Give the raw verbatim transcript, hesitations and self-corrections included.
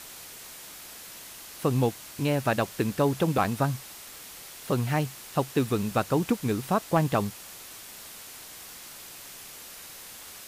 Phần một. Nghe và đọc từng câu trong đoạn văn. Phần hai. Học từ vựng và cấu trúc ngữ pháp quan trọng.